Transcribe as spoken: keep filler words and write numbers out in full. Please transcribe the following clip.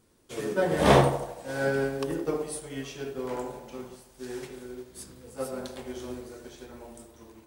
Pytanie, dopisuje się do, do listy zadań powierzonych w zakresie remontu dróg.